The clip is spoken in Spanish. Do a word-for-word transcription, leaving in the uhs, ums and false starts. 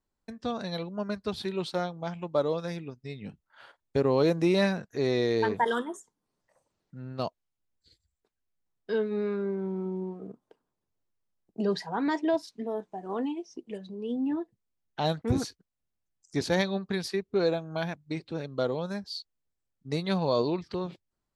momento- en algún momento sí lo usaban más los varones y los niños, pero hoy en día eh, ¿Pantalones? no. Mm, ¿lo usaban más los, los varones, los niños? Mm, Antes, quizás en un principio eran más vistos en varones, niños o adultos,